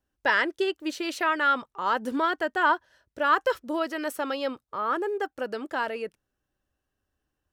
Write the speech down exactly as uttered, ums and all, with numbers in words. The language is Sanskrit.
प्यान्केक्विशेषाणाम् आध्मातता प्रातःभोजनसमयम् आनन्दप्रदं कारयति।